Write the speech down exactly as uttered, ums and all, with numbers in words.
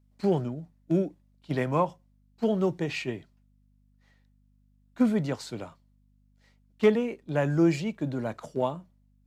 pour nous ou qu'il est mort pour nos péchés. Que veut dire cela? Quelle est la logique de la croix